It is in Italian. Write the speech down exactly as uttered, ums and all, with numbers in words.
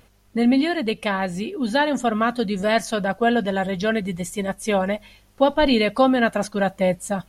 Nel migliore dei casi, usare un formato diverso da quello della regione di destinazione può apparire come una trascuratezza.